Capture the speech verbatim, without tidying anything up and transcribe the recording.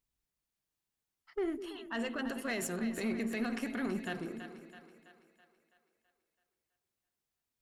¿Hace cuánto fue eso? Te- Tengo que preguntarle.